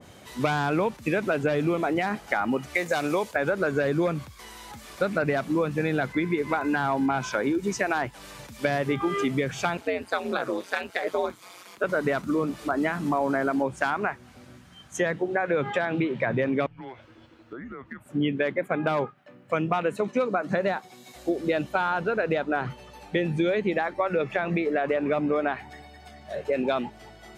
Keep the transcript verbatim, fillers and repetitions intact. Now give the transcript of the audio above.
Và lốp thì rất là dày luôn bạn nhá. Cả một cái dàn lốp này rất là dày luôn, rất là đẹp luôn. Cho nên là quý vị các bạn nào mà sở hữu chiếc xe này về thì cũng chỉ việc sang tên xong là đổ xăng chạy thôi. Rất là đẹp luôn bạn nhá. Màu này là màu xám này. Xe cũng đã được trang bị cả đèn gầm rồi. Nhìn về cái phần đầu, phần ba đợt sốc trước bạn thấy đấy ạ, cụm đèn pha rất là đẹp này. Bên dưới thì đã có được trang bị là đèn gầm rồi này. Đấy, đèn gầm.